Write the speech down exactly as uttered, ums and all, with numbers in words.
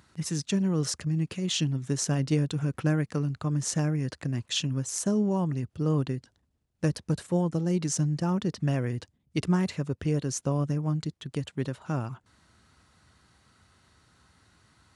Missus General's communication of this idea to her clerical and commissariat connection was so warmly applauded that but for the lady's undoubted merit, it might have appeared as though they wanted to get rid of her.